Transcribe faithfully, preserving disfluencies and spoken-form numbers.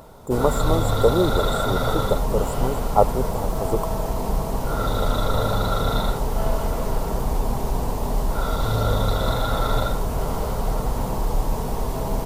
ٹیٖمَس منٛز کٔمی یِنہٕ سۭتۍ چھُ دفترَس منٛز عدمِ تحفظُک